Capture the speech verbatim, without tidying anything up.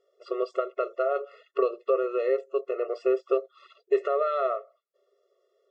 somos tal, tal, tal, productores de esto, tenemos esto. Estaba